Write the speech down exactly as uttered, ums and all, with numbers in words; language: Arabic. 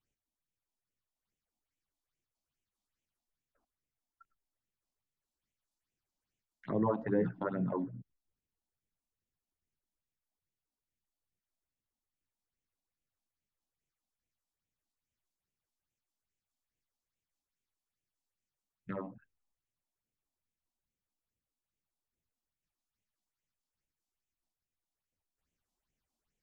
أو الوقت ضيق فعلا أوي. آه.